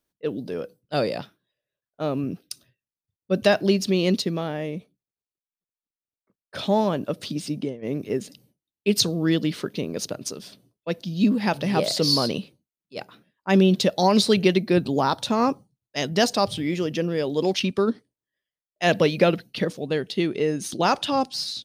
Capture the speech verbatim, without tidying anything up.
it will do it. Oh yeah. Um, but that leads me into my con of P C gaming is it's really freaking expensive. Like you have to have yes. some money. Yeah. I mean, to honestly get a good laptop, and desktops are usually generally a little cheaper, uh, but you got to be careful there too, is laptops